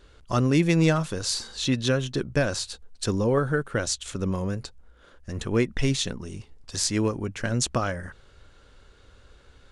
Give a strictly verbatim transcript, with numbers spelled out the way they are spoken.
On leaving the office, she judged it best to lower her crest for the moment and to wait patiently to see what would transpire.